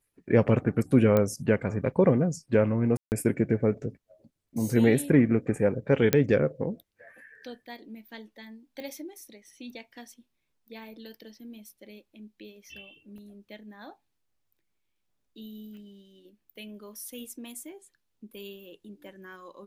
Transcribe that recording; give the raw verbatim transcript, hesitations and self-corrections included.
Y aparte, pues tú ya vas, ya casi la coronas, ya noveno semestre que te falta, un semestre y Sí, lo que sea la carrera y ya, ¿no? total, me faltan tres semestres, sí, ya casi. Ya el otro semestre empiezo mi internado y tengo seis meses de internado